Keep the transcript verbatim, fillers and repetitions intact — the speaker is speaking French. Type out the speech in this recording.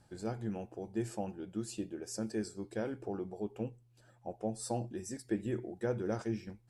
Quelques arguments pour défendre le dossier de la synthèse vocale pour le breton en pensant les expédier aux gars de la région.